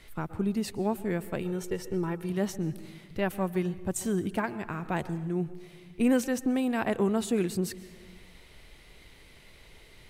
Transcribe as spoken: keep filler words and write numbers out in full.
Fra politisk ordfører for Enhedslisten, Mai Villadsen. Derfor vil partiet i gang med arbejdet nu. Enhedslisten mener, at undersøgelsen